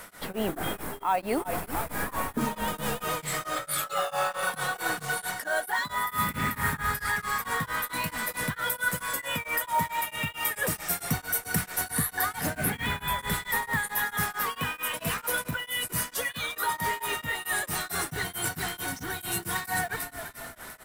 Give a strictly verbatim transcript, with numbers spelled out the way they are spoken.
dreamer. Are you? Are you?